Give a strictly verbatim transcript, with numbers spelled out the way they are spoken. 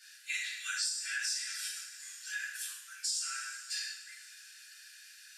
It was as if the world had fallen silent.